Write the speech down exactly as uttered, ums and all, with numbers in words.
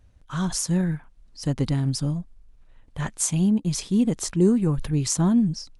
"Ah, sir," said the damsel, "that same is he that slew your three sons."